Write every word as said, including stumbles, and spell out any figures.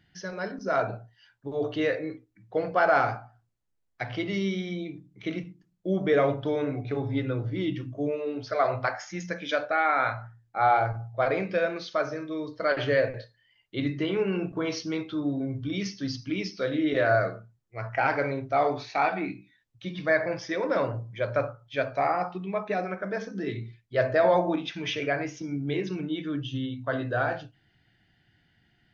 ser analisada. Porque comparar aquele, aquele Uber autônomo que eu vi no vídeo com, sei lá, um taxista que já está há quarenta anos fazendo o trajeto. Ele tem um conhecimento implícito, explícito ali, a, uma carga mental, sabe o que, que vai acontecer ou não. Já está já tá tudo mapeado na cabeça dele. E até o algoritmo chegar nesse mesmo nível de qualidade,